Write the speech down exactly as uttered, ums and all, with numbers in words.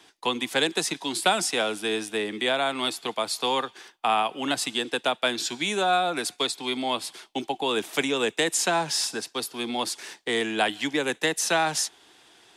con diferentes circunstancias, desde enviar a nuestro pastor a una siguiente etapa en su vida. Después tuvimos un poco de frío de Texas, después tuvimos eh, la lluvia de Texas.